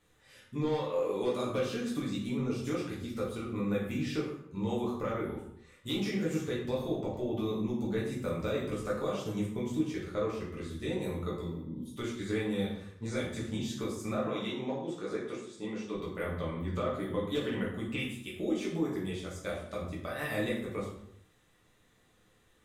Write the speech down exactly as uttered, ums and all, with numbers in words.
Но вот от больших студий именно ждешь каких-то абсолютно новейших новых прорывов. Я ничего не хочу сказать плохого по поводу «Ну, погоди» там, да, и «Простоквашино», ни в коем случае это хорошее произведение, ну, как бы, с точки зрения, не знаю, технического сценария, я не могу сказать то, что с ними что-то прям там не так, и я понимаю, какой критики куча будет, и мне сейчас скажут, там, типа, а, Олег, ты просто...